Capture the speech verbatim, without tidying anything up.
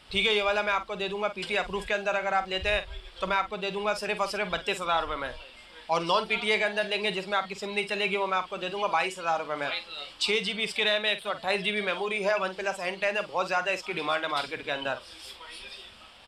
ठीक है, ये वाला मैं आपको दे दूंगा पीटी अप्रूव के अंदर अगर आप लेते हैं तो मैं आपको दे दूंगा सिर्फ और सिर्फ बत्तीस हज़ार रुपये में, और नॉन पीटीए के अंदर लेंगे जिसमें आपकी सिम नहीं चलेगी वो मैं आपको दे दूंगा बाईस हज़ार रुपये में। छः जी बी इसकी रैम है, एक सौ अट्ठाईस जी बी मेमोरी है, वन प्लस एन टेन है, बहुत ज़्यादा इसकी डिमांड है मार्केट के अंदर।